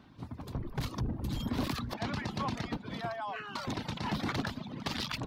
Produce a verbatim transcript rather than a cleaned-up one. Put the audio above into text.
Enemy dropping into the A R.